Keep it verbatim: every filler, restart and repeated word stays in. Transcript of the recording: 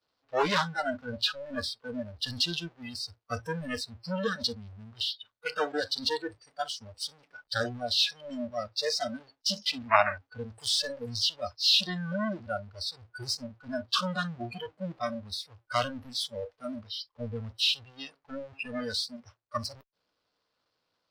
보유한다는 그런 측면에서 보면 전체주에 비해서 어떤 면에서 불리한 점이 있는 것이죠. 그러니까 우리가 전체주를 택할 수는 없으니까 자유와 생명과 재산을 지키려고 하는 그런 굳센 의지와 실행 능력이라는 것은 그것은 그냥 첨단 무기를 구입하는 것으로 가름될 수가 없다는 것이 공병호 티비의 공병호였습니다. 감사합니다.